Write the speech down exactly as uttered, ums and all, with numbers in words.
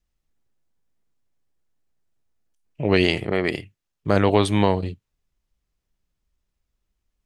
Oui, oui, oui. Malheureusement, oui.